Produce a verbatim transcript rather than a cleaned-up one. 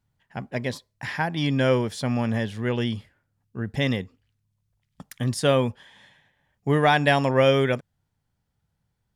I I guess, how do you know if someone has really repented? And so we're riding down the road.